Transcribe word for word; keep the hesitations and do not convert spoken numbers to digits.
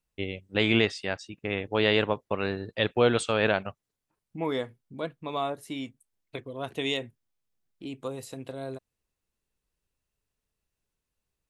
eh, la iglesia, así que voy a ir po- por el, el pueblo soberano. Muy bien. Bueno, vamos a ver si recordaste bien y podés entrar a la